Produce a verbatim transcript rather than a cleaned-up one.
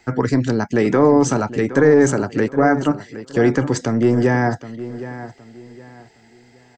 por ejemplo, a la Play dos, a la Play tres, a la Play cuatro, que ahorita pues también ya